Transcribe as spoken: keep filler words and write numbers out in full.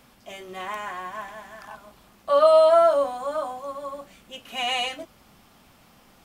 And now, oh, you came